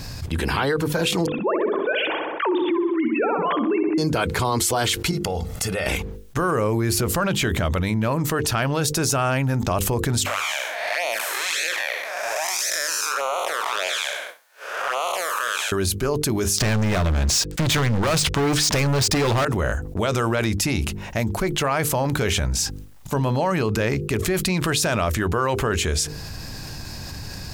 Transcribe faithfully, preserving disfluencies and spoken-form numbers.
You can hire professionals in dot com slash people today. Burrow is a furniture company known for timeless design and thoughtful construction. Is built to withstand the elements, featuring rust-proof stainless steel hardware, weather-ready teak, and quick-dry foam cushions. For Memorial Day, get fifteen percent off your Burrow purchase